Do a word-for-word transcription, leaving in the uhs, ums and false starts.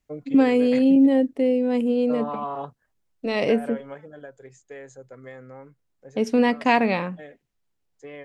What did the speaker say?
un killer. Imagínate, imagínate. No, No, es, claro, imagina la tristeza también, ¿no? Ese es es una como, carga. eh, sí,